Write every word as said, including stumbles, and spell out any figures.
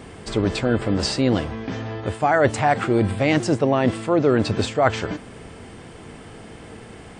to return from the ceiling. The fire attack crew advances the line further into the structure.